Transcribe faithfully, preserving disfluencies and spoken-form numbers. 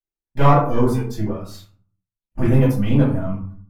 God owes it to us. We think it's mean of him